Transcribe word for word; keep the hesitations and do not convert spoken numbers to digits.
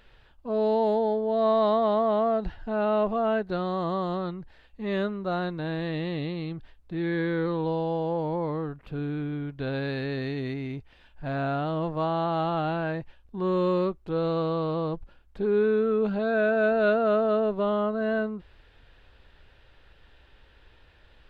O what have I done in thy name, dear Lord, today? Have I looked up to heaven and